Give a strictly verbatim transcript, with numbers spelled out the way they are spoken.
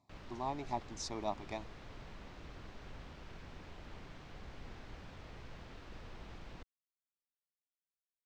The lining had been sewed up again.